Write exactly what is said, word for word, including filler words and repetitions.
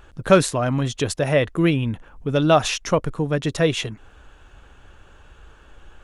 The coastline was just ahead, green, with a lush tropical vegetation.